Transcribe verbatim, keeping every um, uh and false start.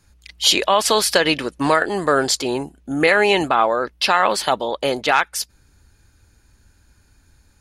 She also studied with Martin Bernstein, Marion Bauer, Charles Hubble and Jacques Spurgeon.